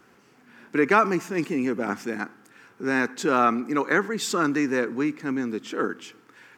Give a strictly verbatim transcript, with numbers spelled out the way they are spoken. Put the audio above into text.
But it got me thinking about that, that, um, you know, every Sunday that we come into church,